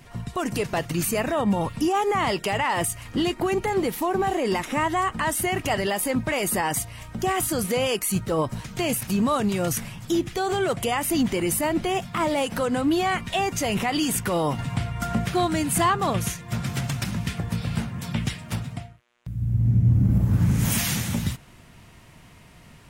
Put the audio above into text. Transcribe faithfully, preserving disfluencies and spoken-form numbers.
Porque Patricia Romo y Ana Alcaraz le cuentan de forma relajada acerca de las empresas, casos de éxito, testimonios y todo lo que hace interesante a la economía hecha en Jalisco. ¡Comenzamos!